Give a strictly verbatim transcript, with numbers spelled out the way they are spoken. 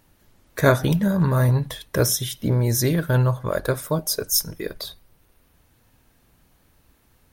Carina meint, dass sich die Misere noch weiter fortsetzen wird.